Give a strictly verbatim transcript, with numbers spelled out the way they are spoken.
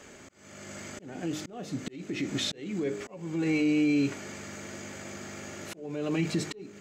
You know, and it's nice and deep, as you can see. We're probably four millimeters deep.